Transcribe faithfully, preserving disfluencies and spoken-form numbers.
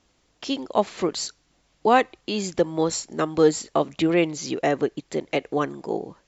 King of fruits what is the most numbers of durians you ever eaten at one go